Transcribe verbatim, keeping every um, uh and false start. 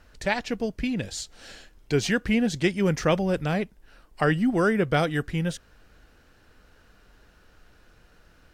Detachable penis. Does your penis get you in trouble at night? Are you worried about your penis